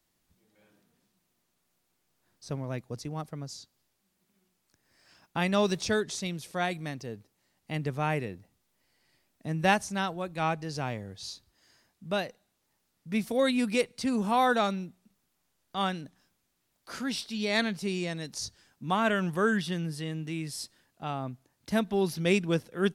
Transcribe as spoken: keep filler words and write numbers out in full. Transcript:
Amen. Some were like, what's he want from us? I know the church seems fragmented and divided, and that's not what God desires. But before you get too hard on, on Christianity and its modern versions in these um, temples made with earth